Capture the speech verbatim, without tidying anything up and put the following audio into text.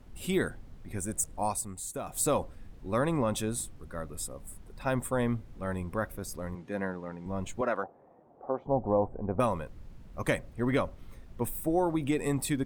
here because it's awesome stuff. So learning lunches, regardless of the time frame, learning breakfast, learning dinner, learning lunch, whatever, personal growth and development. Okay, here we go. Before we get into the